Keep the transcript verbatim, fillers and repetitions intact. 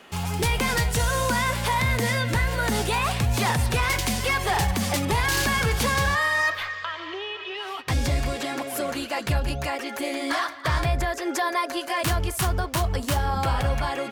여기까지 들려 땀에 젖은 전화기가 여기서도 보여 바로 바로